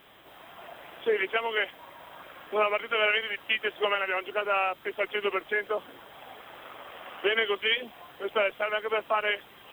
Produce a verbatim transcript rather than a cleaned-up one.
Sì, diciamo che una partita veramente difficile, siccome l'abbiamo giocata spesso al cento per cento. Bene così, questa è stata anche per fare